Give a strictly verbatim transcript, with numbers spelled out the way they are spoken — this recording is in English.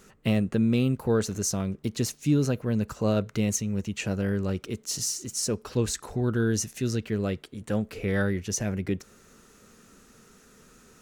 And the main chorus of the song, it just feels like we're in the club dancing with each other. Like it's just, it's so close quarters. It feels like you're like, you don't care. You're just having a good